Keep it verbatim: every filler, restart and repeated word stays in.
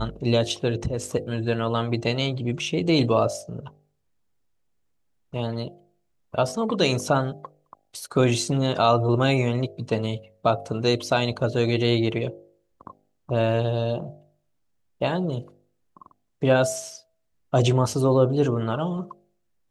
ilaçları test etme üzerine olan bir deney gibi bir şey değil bu aslında. Yani aslında bu da insan psikolojisini algılamaya yönelik bir deney. Baktığında hepsi aynı kategoriye giriyor. Ee, yani biraz acımasız olabilir bunlar ama